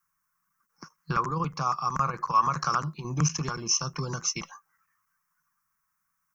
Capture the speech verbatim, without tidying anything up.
Laurogeita hamarreko hamarkadan industrializatuenak ziren.